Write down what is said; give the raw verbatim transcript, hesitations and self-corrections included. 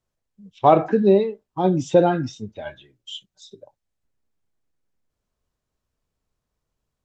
Farkı ne? Hangi sen hangisini tercih ediyorsun mesela?